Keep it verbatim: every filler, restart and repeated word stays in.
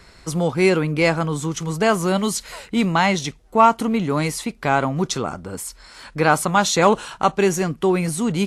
morreram em guerra nos últimos dez anos e mais de quatro milhões ficaram mutiladas. Graça Machel apresentou em Zurique